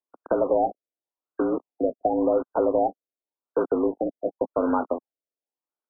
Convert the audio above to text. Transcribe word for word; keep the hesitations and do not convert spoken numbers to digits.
Telegram y Rectangle Telegram resolution este formato.